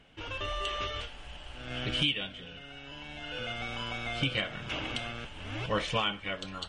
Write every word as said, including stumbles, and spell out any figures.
The key dungeon. Key cavern. Or slime cavern, or